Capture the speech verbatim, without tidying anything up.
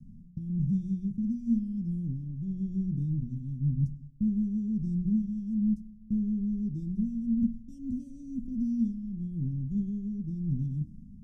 And hey for the honour of Old England, Old England, Old England, and hey for the honour of Old England.